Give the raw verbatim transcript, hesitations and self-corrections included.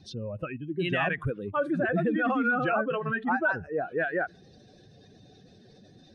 So I thought you did a good Inadequately. job. Inadequately. I was going to say, I thought you did no, a decent no, job, I, but I want to make you do better. I, I, yeah, yeah, yeah.